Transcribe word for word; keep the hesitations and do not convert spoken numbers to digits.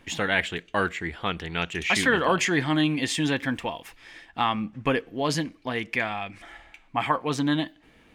You start actually archery hunting, not just shooting. I started archery hunting as soon as I turned twelve. Um, but it wasn't like uh, my heart wasn't in it.